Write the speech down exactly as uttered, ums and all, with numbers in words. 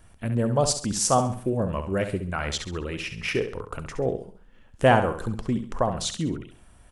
and there must be some form of recognized relationship or control, that or complete promiscuity.